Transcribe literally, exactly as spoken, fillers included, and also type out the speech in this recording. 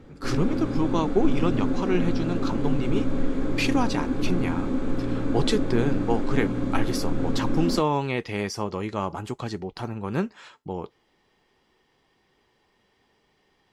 그럼에도 불구하고 이런 역할을 해주는 감독님이 필요하지 않겠냐. 어쨌든 뭐 그래 알겠어. 뭐 작품성에 대해서 너희가 만족하지 못하는 거는 뭐